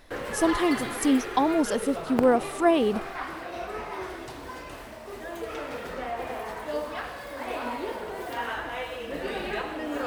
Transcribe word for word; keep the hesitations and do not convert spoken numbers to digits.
Sometimes it seems almost as if you were afraid.